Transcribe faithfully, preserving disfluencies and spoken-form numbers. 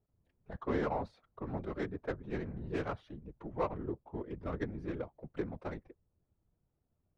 La cohérence commanderait d'établir une hiérarchie des pouvoirs locaux et d'organiser leur complémentarité.